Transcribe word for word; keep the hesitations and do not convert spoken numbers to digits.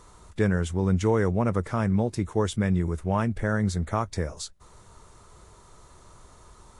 Dinners will enjoy a one-of-a-kind multi-course menu with wine pairings and cocktails.